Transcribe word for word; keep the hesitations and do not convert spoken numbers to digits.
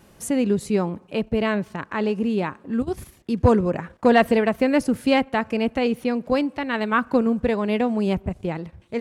de ilusión, esperanza, alegría, luz y pólvora, con la celebración de sus fiestas, que en esta edición cuentan además con un pregonero muy especial. El